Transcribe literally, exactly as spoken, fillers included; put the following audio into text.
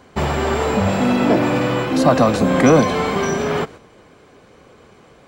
Those hot dogs look good.